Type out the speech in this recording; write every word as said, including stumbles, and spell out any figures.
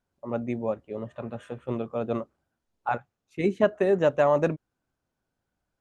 আমরা দিব আরকি অনুষ্ঠানটা সু সুন্দর করার জন্য। আর সেই সাথে যাতে আমাদের